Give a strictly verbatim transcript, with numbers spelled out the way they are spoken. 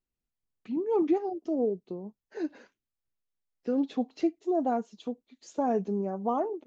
Bilmiyorum, bir anda oldu. Canım çok çekti nedense. Çok yükseldim ya. Var mı